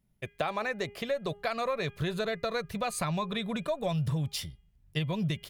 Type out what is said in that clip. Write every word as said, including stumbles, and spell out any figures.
କ୍ରେତାମାନେ ଦେଖିଲେ ଦୋକାନର ରେଫ୍ରିଜରେଟରରେ ଥିବା ସାମଗ୍ରୀଗୁଡ଼ିକ ଗନ୍ଧଉଛି ଏବଂ ଦେଖି